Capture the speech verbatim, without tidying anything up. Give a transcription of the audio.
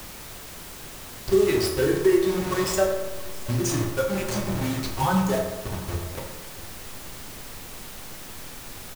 Today is Thursday, June twenty-seventh, and this is W T V Reads On Deck.